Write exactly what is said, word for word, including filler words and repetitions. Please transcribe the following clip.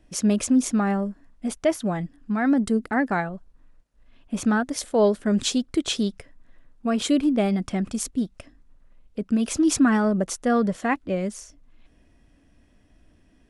This makes me smile, as this one, Marmaduke Argyle. His mouth is full from cheek to cheek. Why should he then attempt to speak? It makes me smile, but still the fact is...